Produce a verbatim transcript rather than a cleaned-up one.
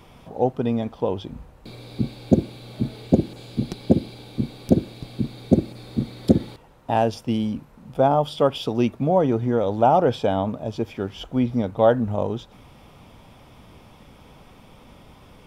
Opening and closing. As the valve starts to leak more, you'll hear a louder sound as if you're squeezing a garden hose.